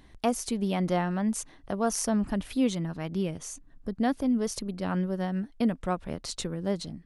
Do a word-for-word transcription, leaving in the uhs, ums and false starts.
As to the endowments, there was some confusion of ideas, but nothing was to be done with them inappropriate to religion.